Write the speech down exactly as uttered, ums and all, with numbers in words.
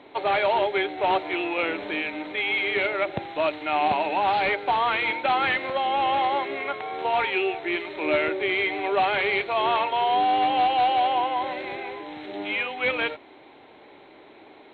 I always thought you were sincere, but now I find I'm wrong, for you've been flirting right along. You will